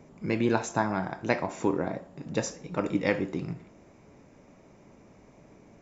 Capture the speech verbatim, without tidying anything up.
maybe last time lah lack of food right just got to eat everything